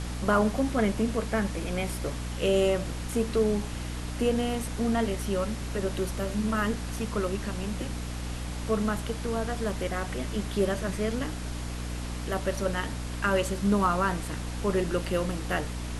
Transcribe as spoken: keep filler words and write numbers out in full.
va un componente importante en esto. Eh, si tú tienes una lesión, pero tú estás mal psicológicamente, por más que tú hagas la terapia y quieras hacerla, la persona a veces no avanza por el bloqueo mental.